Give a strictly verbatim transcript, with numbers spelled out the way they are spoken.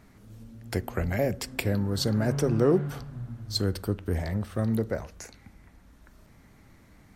The grenade came with a metal loop so it could be hung from the belt.